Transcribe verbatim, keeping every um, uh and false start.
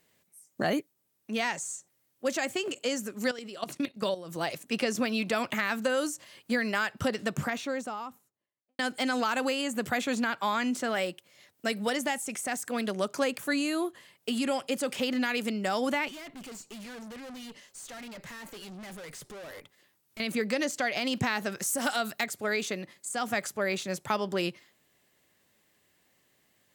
right? Yes. Which I think is really the ultimate goal of life, because when you don't have those, you're not put, the pressure is off. In a lot of ways, the pressure is not on to like, like, what is that success going to look like for you? You don't, it's okay to not even know that yet, because you're literally starting a path that you've never explored. And if you're going to start any path of, of exploration, self-exploration is probably